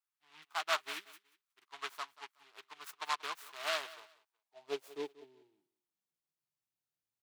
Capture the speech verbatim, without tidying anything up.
E cada vez ele conversava um pouquinho, ele começou com a Mabel Serra, conversou com